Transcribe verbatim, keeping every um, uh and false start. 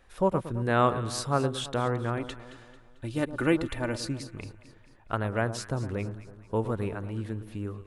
Thought of him now in the silent starry night, a yet greater terror seized me, and I ran stumbling over the uneven field.